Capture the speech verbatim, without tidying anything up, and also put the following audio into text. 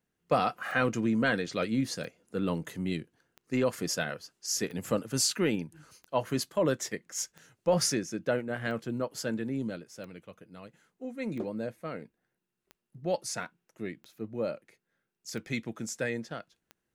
But how do we manage, like you say, the long commute, the office hours, sitting in front of a screen, office politics, bosses that don't know how to not send an email at seven o'clock at night or ring you on their phone, WhatsApp groups for work so people can stay in touch?